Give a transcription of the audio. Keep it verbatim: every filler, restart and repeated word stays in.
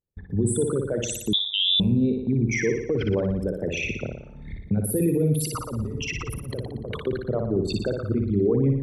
Высокое качество исполнения и учет пожеланий заказчика. Нацеливаем всех подрядчиков на такой подход к работе, как в регионе,